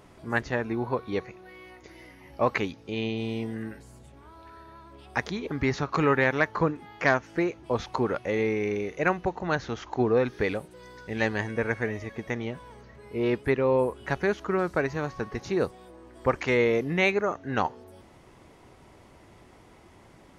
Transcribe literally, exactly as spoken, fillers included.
mancha del dibujo y F. Ok, eh, aquí empiezo a colorearla con café oscuro. Eh, era un poco más oscuro del pelo en la imagen de referencia que tenía. Eh, pero café oscuro me parece bastante chido. Porque negro no.